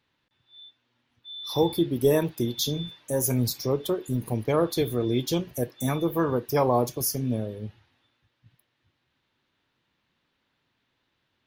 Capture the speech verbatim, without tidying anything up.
Hoke began teaching as an instructor in comparative religion at Andover Theological Seminary.